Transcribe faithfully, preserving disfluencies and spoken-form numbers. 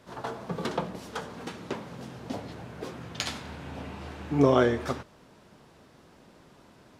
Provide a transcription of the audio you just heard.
หน่อยครับ